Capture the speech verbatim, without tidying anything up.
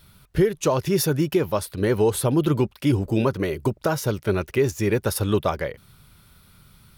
پھر چوتھی صدی کے وسط میں وہ سمندر گپت کی حکومت میں گپتا سلطنت کے زیر تسلط آ گئے۔